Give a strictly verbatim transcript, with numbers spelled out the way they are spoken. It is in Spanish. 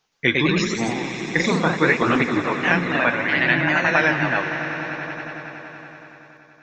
El turismo es un factor económico importante para generar una palanca.